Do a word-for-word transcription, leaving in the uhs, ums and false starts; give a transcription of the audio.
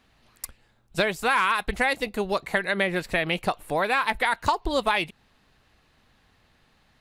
There's that. I've been trying to think of what countermeasures can I make up for that. I've got a couple of ideas.